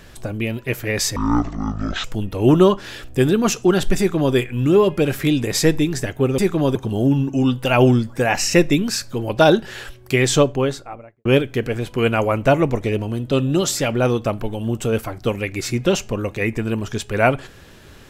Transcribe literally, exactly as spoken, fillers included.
también F S R dos punto uno. Tendremos una especie como de nuevo perfil de settings, ¿de acuerdo? Como, de, como un ultra ultra settings como tal, que eso pues habrá que ver qué P Cs pueden aguantarlo, porque de momento no se ha hablado tampoco mucho de factor requisitos, por lo que ahí tendremos que esperar.